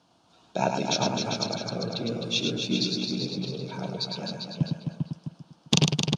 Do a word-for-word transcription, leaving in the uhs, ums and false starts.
Badly traumatized by her ordeal, she refuses to live into the powerless again.